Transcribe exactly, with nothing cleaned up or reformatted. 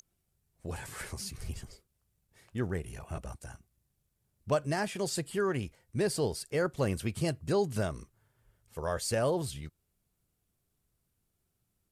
whatever else you need. Your radio, how about that? But national security, missiles, airplanes, we can't build them for ourselves. You